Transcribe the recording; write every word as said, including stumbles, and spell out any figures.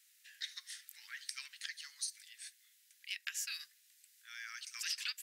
Boah, ich glaube, ich krieg hier Husten, Eve. Ja, ach so. Ja, ja, ich glaube schon.